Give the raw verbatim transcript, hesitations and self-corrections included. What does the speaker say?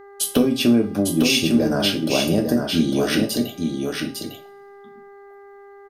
устойчивое будущее для нашей планеты и ее жителей.